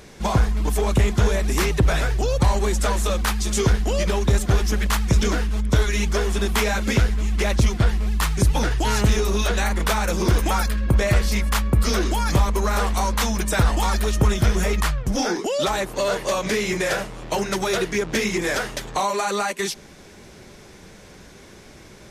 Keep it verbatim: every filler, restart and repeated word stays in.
Before I came through, I had to hit the bank. Always toss up you too. You know that's what trippin' niggas do. Thirty goes in the V I P. Got you this boot. Still hood, now I can buy the hood. My bad, she good. Mob around all through the town. I wish one of you hate would. Life of a millionaire, on the way to be a billionaire. All I like is